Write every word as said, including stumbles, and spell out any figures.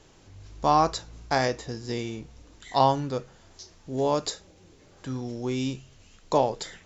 But at the end, what do we got?